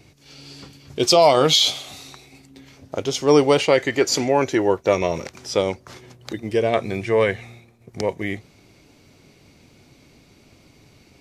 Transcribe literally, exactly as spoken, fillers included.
it's ours. I just really wish I could get some warranty work done on it, so we can get out and enjoy what we